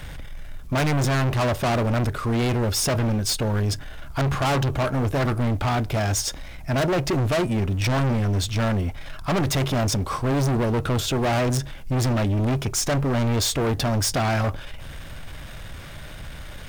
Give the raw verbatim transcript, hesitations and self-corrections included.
My name is Aaron Califato, and I'm the creator of seven minute Stories. I'm proud to partner with Evergreen Podcasts, and I'd like to invite you to join me on this journey. I'm going to take you on some crazy roller coaster rides using my unique extemporaneous storytelling style